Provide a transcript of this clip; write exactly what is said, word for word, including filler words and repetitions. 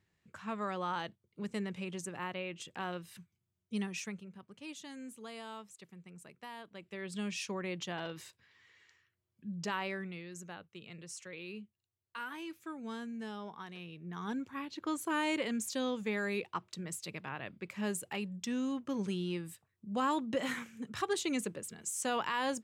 cover a lot within the pages of Ad Age of, you know, shrinking publications, layoffs, different things like that. Like there's no shortage of dire news about the industry. I, for one, though, on a non-practical side, am still very optimistic about it because I do believe while b- publishing is a business. So as